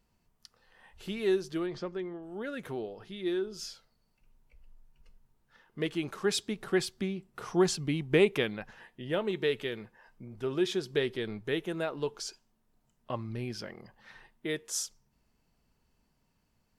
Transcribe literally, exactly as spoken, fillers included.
he is doing something really cool. He is making crispy, crispy, crispy bacon. Yummy bacon. Delicious bacon. Bacon that looks amazing. It's